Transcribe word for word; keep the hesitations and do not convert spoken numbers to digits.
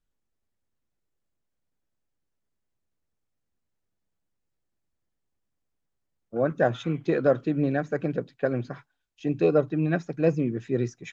هو انت عشان تقدر تبني نفسك، انت بتتكلم صح، عشان تقدر تبني نفسك لازم يبقى في ريسك